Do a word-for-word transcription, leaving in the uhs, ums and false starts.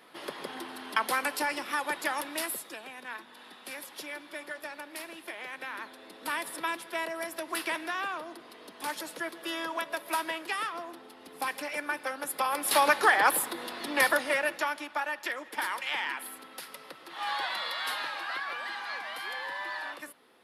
I wanna tell you how I don't miss Dana. This gym bigger than a minivan. Life's much better as the weekend though. Partial strip view at the Flamingo. Vodka in my thermos bombs full of grass. Never hit a donkey but I do pound ass.